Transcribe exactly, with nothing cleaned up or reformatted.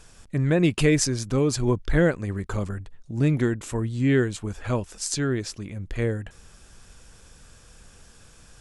In many cases, those who apparently recovered lingered for years with health seriously impaired.